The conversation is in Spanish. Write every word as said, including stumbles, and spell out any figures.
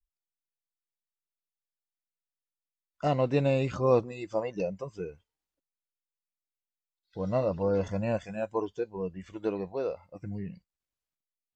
Ah, no tiene hijos ni familia, entonces. Pues nada, pues genial, genial por usted, pues disfrute lo que pueda. Hace muy bien.